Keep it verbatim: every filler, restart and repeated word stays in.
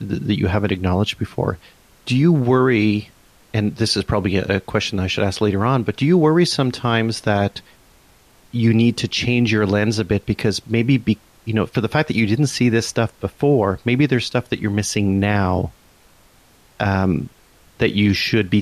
th- that you haven't acknowledged before. Do you worry, and this is probably a, a question I should ask later on, but do you worry sometimes that you need to change your lens a bit because maybe, be, you know, for the fact that you didn't see this stuff before, maybe there's stuff that you're missing now um, that you should be